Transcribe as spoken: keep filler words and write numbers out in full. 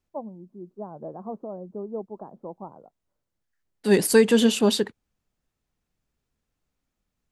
蹦一句这样的，然后所有人就又不敢说话了。对，所以就是说是